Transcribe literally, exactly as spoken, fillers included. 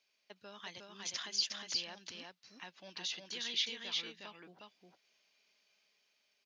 D'abord à l'administration des hameaux avant de se diriger vers le barreau.